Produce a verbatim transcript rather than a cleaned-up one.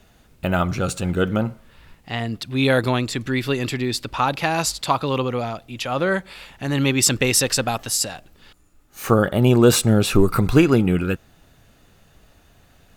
And I'm Justin Goodman. And we are going to briefly introduce the podcast, talk a little bit about each other, and then maybe some basics about the set. For any listeners who are completely new to the